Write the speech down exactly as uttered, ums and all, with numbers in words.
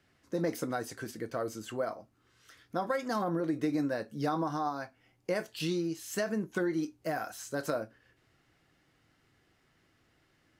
They make some nice acoustic guitars as well. Now right now I'm really digging that Yamaha F G seven thirty S. That's a